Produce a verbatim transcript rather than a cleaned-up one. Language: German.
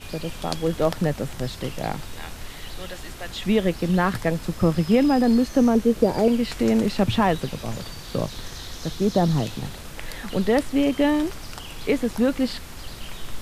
Das war wohl doch nicht das Richtige. Ja. So, das ist dann schwierig im Nachgang zu korrigieren, weil dann müsste man sich ja eingestehen, ich habe Scheiße gebaut. So, das geht dann halt nicht. Und deswegen ist es wirklich